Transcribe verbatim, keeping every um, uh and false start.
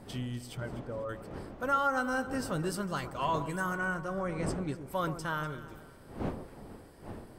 Jeez, trying to be dark. But no, no, not this one. This one's like, oh, no, no, no, don't worry, guys. It's gonna be a fun time.